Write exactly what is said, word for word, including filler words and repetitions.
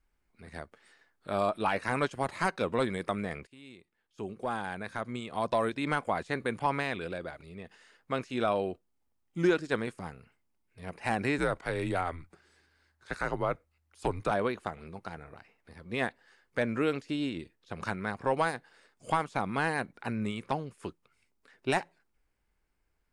นะครับหลายครั้งโดยเฉพาะถ้าเกิดว่าเราอยู่ในตำแหน่งที่สูงกว่านะครับมี authority มากกว่าเช่นเป็นพ่อแม่หรืออะไรแบบนี้เนี่ยบางทีเราเลือกที่จะไม่ฟังนะครับแทนที่จะพยายามคล้ายๆกับว่าสนใจว่าอีกฝั่งนึงต้องการอะไรนะครับเนี่ยเป็นเรื่องที่สำคัญมากเพราะว่าความสามารถอันนี้ต้องฝึกและ